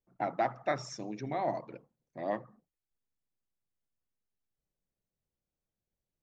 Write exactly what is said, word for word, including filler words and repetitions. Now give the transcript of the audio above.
adaptação de uma obra, tá?